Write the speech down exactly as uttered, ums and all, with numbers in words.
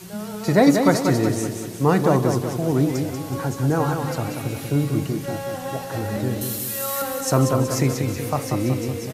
Today's question is, my dog is a poor eater and has no appetite for the food we give her. What can I do? Some dogs seem to be fussy eaters.